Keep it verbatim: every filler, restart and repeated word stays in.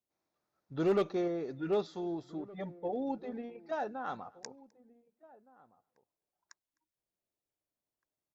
Duró lo que duró su, su tiempo útil y claro, nada más, po.